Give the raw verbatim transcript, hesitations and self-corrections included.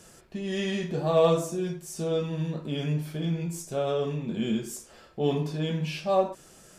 die da sitzen in Finsternis und im Schatten